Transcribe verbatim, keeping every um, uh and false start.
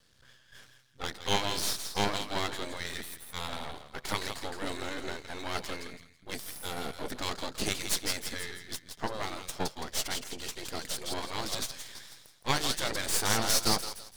Like I was, I was working with uh, a company called Real Movement and working with, uh, with a guy called Keegan Smith, who's probably one of the top like strength and conditioning coaches in the world. And I was just, I just done a bit of sales stuff,